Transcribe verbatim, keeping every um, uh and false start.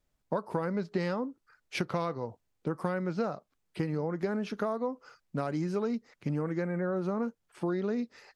Our crime is down. Chicago, their crime is up. Can you own a gun in Chicago? Not easily. Can you own a gun in Arizona? Freely.